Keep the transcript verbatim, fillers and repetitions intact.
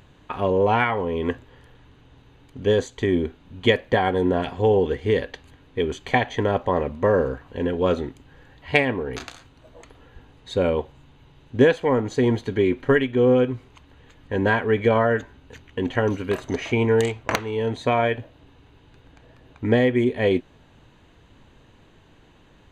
allowing this to get down in that hole to hit. It was catching up on a burr and it wasn't hammering. So this one seems to be pretty good in that regard in terms of its machinery on the inside. Maybe a